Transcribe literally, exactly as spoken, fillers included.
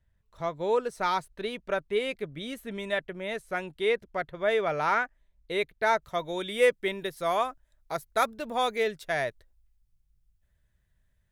खगोलशास्त्री प्रत्येक बीस मिनटमे सङ्केत पठबैवला एकटा खगोलीय पिण्डसँ स्तब्ध भऽ गेल छथि।